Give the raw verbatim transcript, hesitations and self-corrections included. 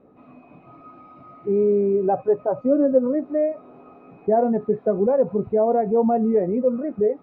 Y las prestaciones del rifle quedaron espectaculares porque ahora quedó más livianito el rifle.